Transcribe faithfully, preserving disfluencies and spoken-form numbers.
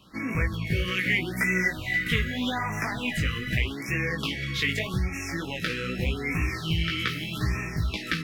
温热日子，天涯海角陪着你，谁叫你是我的唯一。